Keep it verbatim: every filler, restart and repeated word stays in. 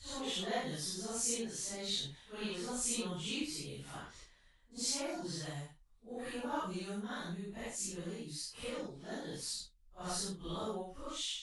Thomas Lennox was not seen at the station, well, he was not seen on duty, in fact. Miss Hale was there, walking about with a young man who Betsy believes killed Lennox by some blow or push.